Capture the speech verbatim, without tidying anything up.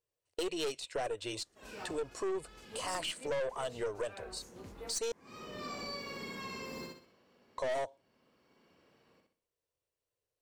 eighty-eight strategies to improve cash flow on your rentals. See? Call